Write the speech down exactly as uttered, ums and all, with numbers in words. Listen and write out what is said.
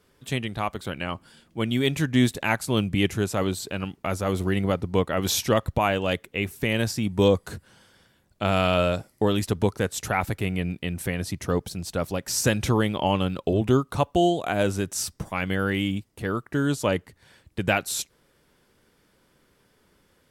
changing topics right now. When you introduced Axel and Beatrice, I was and as I was reading about the book, I was struck by like a fantasy book, uh, or at least a book that's trafficking in, in fantasy tropes and stuff, like centering on an older couple as its primary characters. Like, did that? St-